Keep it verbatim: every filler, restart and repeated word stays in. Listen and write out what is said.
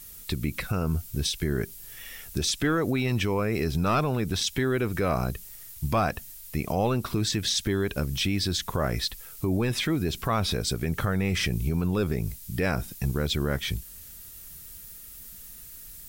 to become the Spirit. The Spirit we enjoy is not only the Spirit of God, but the all-inclusive Spirit of Jesus Christ, who went through this process of incarnation, human living, death, and resurrection.